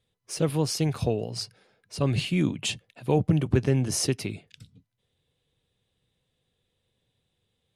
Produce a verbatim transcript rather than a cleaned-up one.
Several sinkholes, some huge, have opened within the city.